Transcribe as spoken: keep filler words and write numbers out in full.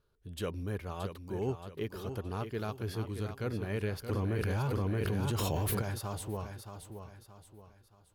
جب میں رات کو ایک خطرناک علاقے سے گزر کر نئے ریستوراں میں گیا تو مجھے خوف کا احساس ہوا۔